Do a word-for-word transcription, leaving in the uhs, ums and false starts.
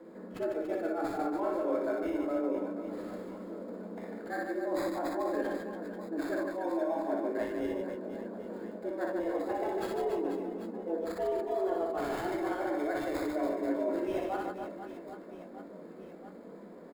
Что-то где-то нас обманывают, обидеть подобно. Как ты просто посмотришь на всех полной лопаты такие. Ты посмотришь, хотя бы полный, что не полная лопата, а не на дороге вообще никого не было.